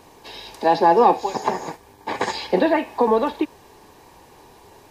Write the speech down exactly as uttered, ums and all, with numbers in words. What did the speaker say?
trasladó a Puerto. Entonces hay como dos tipos.